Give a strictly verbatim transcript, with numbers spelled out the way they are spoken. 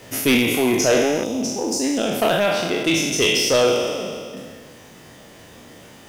feeding for your table. Obviously, you know, in front of house you get decent tips. So